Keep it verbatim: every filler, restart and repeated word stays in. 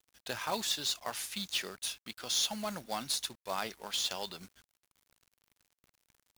the houses are featured because someone wants to buy or sell them.